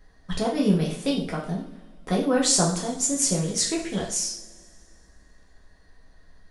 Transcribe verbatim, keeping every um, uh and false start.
Whatever you may think of them, they were sometimes sincerely scrupulous.